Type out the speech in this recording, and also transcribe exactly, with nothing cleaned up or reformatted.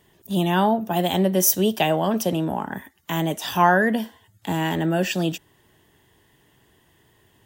you know, by the end of this week, I won't anymore. And it's hard and emotionally